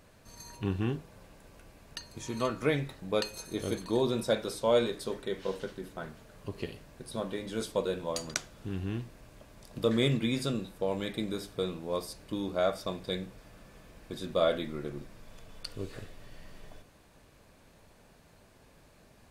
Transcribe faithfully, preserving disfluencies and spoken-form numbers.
Mm-hmm. You should not drink, but if okay. it goes inside the soil, it's okay, perfectly fine. Okay. It's not dangerous for the environment. Mm-hmm. The main reason for making this film was to have something which is biodegradable. Okay.